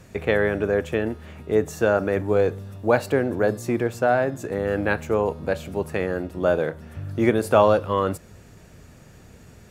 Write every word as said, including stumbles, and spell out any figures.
they carry under their chin. It's uh, made with Western red cedar sides and natural vegetable tanned leather. You can install it on